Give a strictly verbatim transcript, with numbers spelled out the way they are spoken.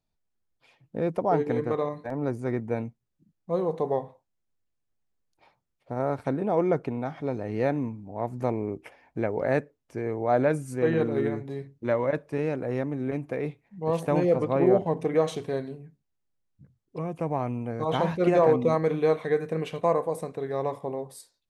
إيه طبعا كانت وبلعب. أيام لذيذة جدا. أيوة طبعا. فخليني أقول لك إن أحلى الأيام وأفضل الأوقات وألذ هي ال- الأيام دي، الأوقات هي الأيام اللي أنت إيه عارف عشتها إن هي وأنت بتروح صغير. وما بترجعش تاني. اه طبعا، تعال عشان أحكي ترجع لك عن وتعمل اللي هي الحاجات دي تاني مش هتعرف أصلا ترجع لها خلاص.